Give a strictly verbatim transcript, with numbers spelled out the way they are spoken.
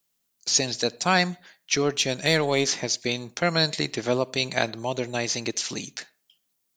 Since that time, Georgian Airways has been permanently developing and modernizing its fleet.